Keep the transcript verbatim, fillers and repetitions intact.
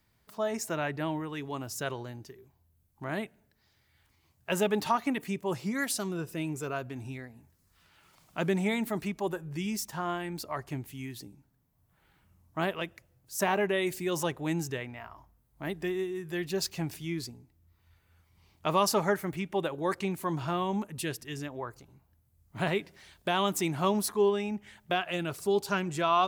place that I don't really want to settle into, right? As I've been talking to people, here are some of the things that I've been hearing. I've been hearing from people that these times are confusing, right? Like Saturday feels like Wednesday now, right? They're just confusing. I've also heard from people that working from home just isn't working, right? Balancing homeschooling and a full-time job